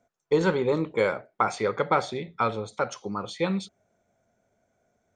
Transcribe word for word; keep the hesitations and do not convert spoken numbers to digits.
És evident que, passi el que passi, els estats comerciants